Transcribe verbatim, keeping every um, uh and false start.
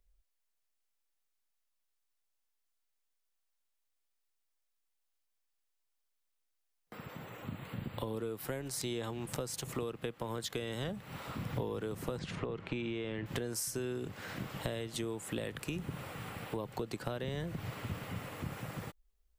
और फ्रेंड्स ये हम फर्स्ट फ्लोर पे पहुंच गए हैं और फर्स्ट फ्लोर की ये एंट्रेंस है जो फ्लैट की, वो आपको दिखा रहे हैं।